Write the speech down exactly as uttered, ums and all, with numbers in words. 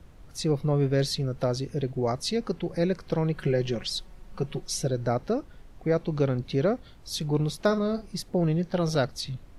си в нови версии на тази регулация, като Electronic Ledgers, като средата, която гарантира сигурността на изпълнени транзакции.